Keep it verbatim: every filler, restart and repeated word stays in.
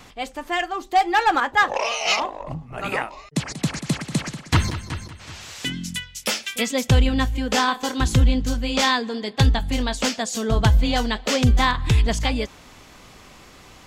Este cerdo usted no lo mata. ¿No? María... No, no. Es la historia de una ciudad, forma sur en tu dial, donde tanta firma suelta solo vacía una cuenta. Las calles...